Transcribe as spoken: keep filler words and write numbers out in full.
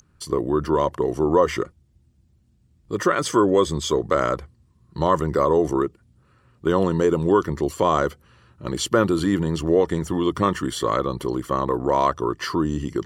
that were dropped over Russia. The transfer wasn't so bad. Marvin got over it. They only made him work until five, and he spent his evenings walking through the countryside until he found a rock or a tree he could